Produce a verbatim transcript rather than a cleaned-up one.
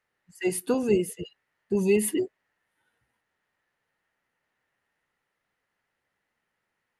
Não sei se tu visse. Tu visse?